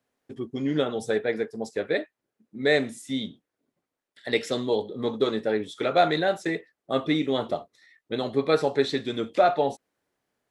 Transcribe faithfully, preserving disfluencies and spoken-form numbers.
peu connu, là, on ne savait pas exactement ce qu'il y avait, même si Alexandre Mogdon est arrivé jusque là-bas, mais l'Inde, c'est un pays lointain. Maintenant, on ne peut pas s'empêcher de ne pas penser